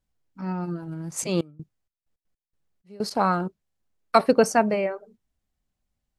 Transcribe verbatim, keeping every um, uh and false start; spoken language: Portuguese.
Ah, sim. Viu só? Só ficou sabendo.